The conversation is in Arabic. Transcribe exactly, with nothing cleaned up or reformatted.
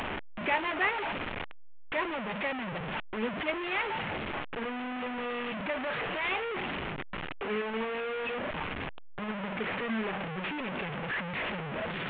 كندا كندا كندا وكينيا وكازاخستان وكازاخستان لا فين كازاخستان